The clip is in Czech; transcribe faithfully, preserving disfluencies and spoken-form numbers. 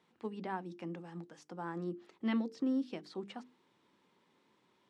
odpovídá víkendovému testování. Nemocných je v současnosti